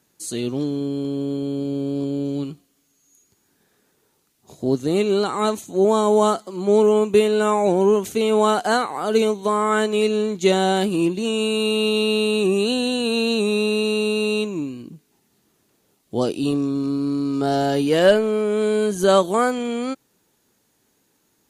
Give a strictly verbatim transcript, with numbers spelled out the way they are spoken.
خذ العفو وأمر بالعرف وأعرض عن الجاهلين وإما ينزغن